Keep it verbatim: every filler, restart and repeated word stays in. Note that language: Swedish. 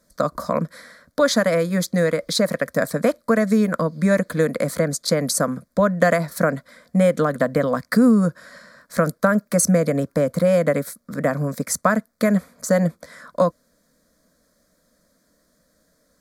Stockholm. Poscharä är just nu chefredaktör för Veckorevyn och Björklund är främst känd som poddare från nedlagda Della Q, från Tankesmedjan i P tre där, där hon fick sparken sen och